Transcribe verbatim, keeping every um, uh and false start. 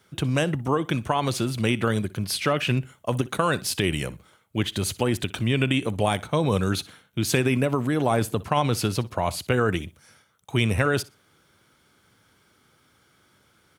to mend broken promises made during the construction of the current stadium, which displaced a community of black homeowners who say they never realized the promises of prosperity. Queen Harris